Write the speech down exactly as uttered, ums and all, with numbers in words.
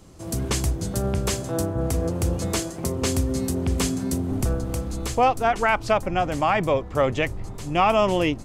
Well, that wraps up another My Boat project. Not only